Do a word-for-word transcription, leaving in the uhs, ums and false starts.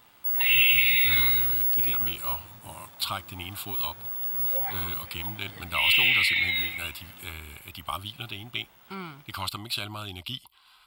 øh, det der med at, at trække den ene fod op øh, og gemme den. Men der er også nogen, der simpelthen mener, at de, øh, at de bare hviler det ene ben. Mm. Det koster dem ikke særlig meget energi.